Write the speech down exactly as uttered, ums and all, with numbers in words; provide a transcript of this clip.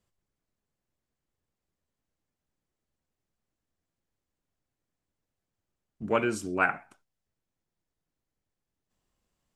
What is lap?